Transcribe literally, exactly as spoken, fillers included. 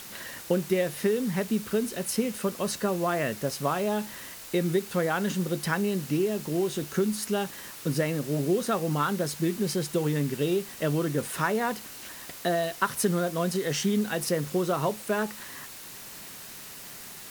Und der Film Happy Prince erzählt von Oscar Wilde. Das war ja im viktorianischen Britannien der große Künstler und sein großer Roman Das Bildnis des Dorian Gray, er wurde gefeiert, äh, achtzehnhundertneunzig erschienen als sein Prosa-Hauptwerk.